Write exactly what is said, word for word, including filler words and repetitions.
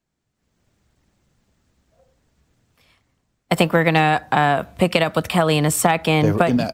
I think we're going to uh, pick it up with Kelly in a second. But that,